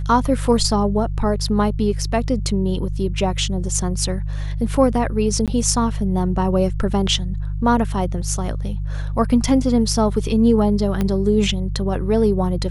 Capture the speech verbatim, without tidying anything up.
Author foresaw what parts might be expected to meet with the objection of the censor, and for that reason he softened them by way of prevention, modified them slightly, or contented himself with innuendo and allusion to what really wanted to